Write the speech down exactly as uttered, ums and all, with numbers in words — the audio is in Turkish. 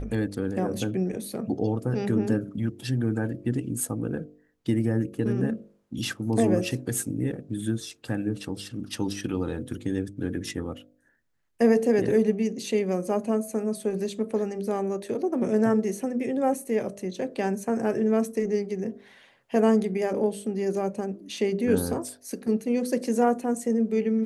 Evet öyle ya. Yanlış Ben bilmiyorsam. bu orada Hı hı. gönder yurt dışı gönderdikleri insanları geri Hı. geldiklerinde iş bulma zorluğu Evet. çekmesin diye yüzde yüz kendileri çalışır, çalıştırıyorlar yani. Türkiye Devleti'nde öyle bir şey var. Evet evet Ya, öyle bir şey var. Zaten sana sözleşme falan imzalatıyorlar ama önemli değil. Sana bir üniversiteye atayacak. Yani sen eğer üniversiteyle ilgili herhangi bir yer olsun diye zaten şey diyorsan evet. sıkıntın yoksa ki zaten senin bölüm